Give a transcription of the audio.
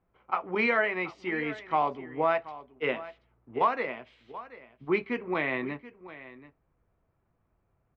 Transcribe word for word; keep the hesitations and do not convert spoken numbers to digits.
Uh, we are in a series called What If? What if we could win